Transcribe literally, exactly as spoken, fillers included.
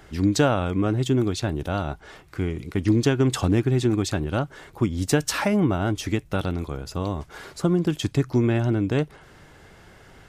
융자만 해주는 것이 아니라 그 그러니까 융자금 전액을 해주는 것이 아니라 그 이자 차액만 주겠다라는 거여서 서민들 주택 구매하는데